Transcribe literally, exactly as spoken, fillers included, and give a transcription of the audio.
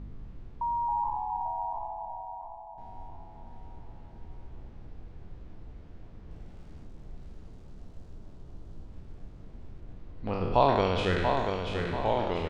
When the paw goes, ready, paw goes, ready, paw goes.